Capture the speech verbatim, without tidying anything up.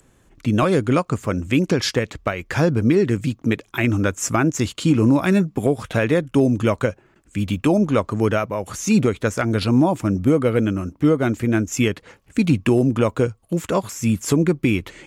Die neue Glocke von Winkelstedt bei Kalbemilde wiegt mit hundertzwanzig Kilo nur einen Bruchteil der Domglocke. Wie die Domglocke wurde aber auch sie durch das Engagement von Bürgerinnen und Bürgern finanziert. Wie die Domglocke ruft auch sie zum Gebet.